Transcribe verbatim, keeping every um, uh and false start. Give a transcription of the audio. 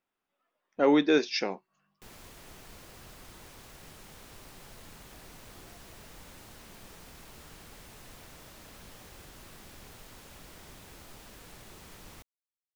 Awi-d ad eččeɣ!